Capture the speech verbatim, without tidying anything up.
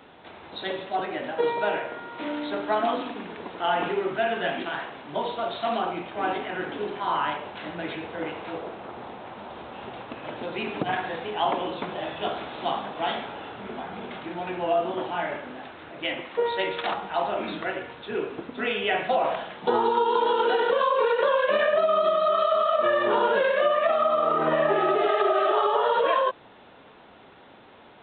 Same spot again, that was better. Sopranos, uh, you were better that time. Most of, some of you tried to enter too high and measure thirty-four. So B flat, that the altos have just stopped, right? You want to go a little higher than that. Again, same spot, altos, ready, two, three, and four.